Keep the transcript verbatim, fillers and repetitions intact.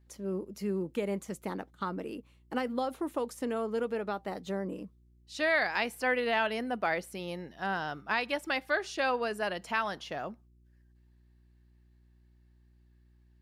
to to get into stand-up comedy. And I'd love for folks to know a little bit about that journey. Sure. I started out in the bar scene. Um, I guess my first show was at a talent show.